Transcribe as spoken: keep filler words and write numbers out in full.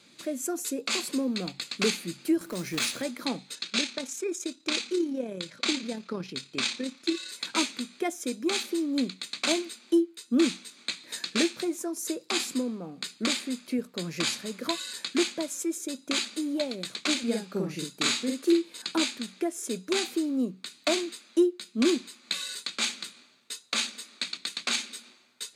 Présent, c'est en ce moment. Le futur, quand je serai grand. Le passé, c'était hier. Ou bien quand j'étais petit. En tout cas, c'est bien fini. N I N I. Le présent, c'est en ce moment. Le futur, quand je serai grand. Le passé, c'était hier. Ou bien quand j'étais petit. En tout cas, c'est bien fini. N I N I.